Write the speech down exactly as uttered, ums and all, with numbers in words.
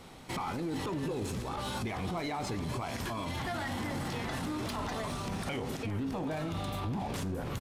把那个冻豆腐啊，两块压成一块，嗯，这个是咸酥口味。哎呦，你的豆干很好吃啊。